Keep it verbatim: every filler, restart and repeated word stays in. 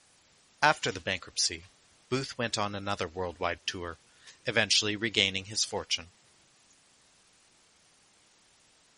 After the bankruptcy, Booth went on another worldwide tour, eventually regaining his fortune.